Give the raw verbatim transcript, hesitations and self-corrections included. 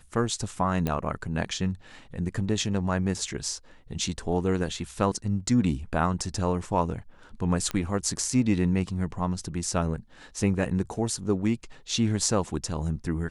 first to find out our connection and the condition of my mistress, and she told her that she felt in duty bound to tell her father. But my sweetheart succeeded in making her promise to be silent, saying that in the course of the week she herself would tell him through her